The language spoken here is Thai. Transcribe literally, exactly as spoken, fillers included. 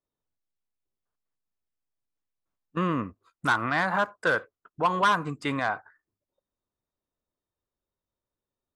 อืมหนังนะถ้าเกิดว่างๆจริงๆอ่ะ